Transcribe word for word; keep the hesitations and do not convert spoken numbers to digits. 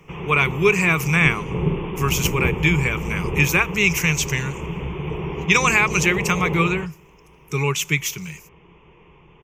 what I would have now versus what I do have now. Is that being transparent? You know what happens every time I go there? The Lord speaks to me.